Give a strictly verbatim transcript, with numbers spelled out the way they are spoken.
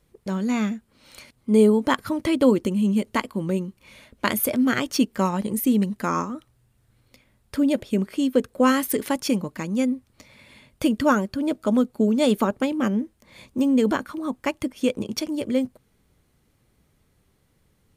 Đó là nếu bạn không thay đổi tình hình hiện tại của mình, bạn sẽ mãi chỉ có những gì mình có. Thu nhập hiếm khi vượt qua sự phát triển của cá nhân. Thỉnh thoảng thu nhập có một cú nhảy vọt may mắn, nhưng nếu bạn không học cách thực hiện những trách nhiệm liên